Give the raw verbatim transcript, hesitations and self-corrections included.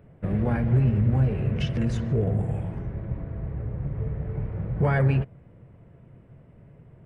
Why we wage this war. Why we